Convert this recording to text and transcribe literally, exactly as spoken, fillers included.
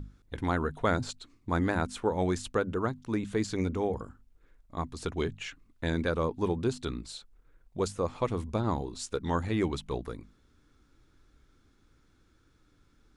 At my request, my mats were always spread directly facing the door, opposite which, and at a little distance, was the hut of boughs that Marheya was building.